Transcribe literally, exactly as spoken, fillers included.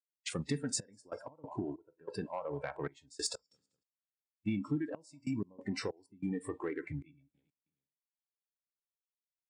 from different settings like auto-cool with a built-in auto evaporation system. The included L C D remote controls the unit for greater convenience.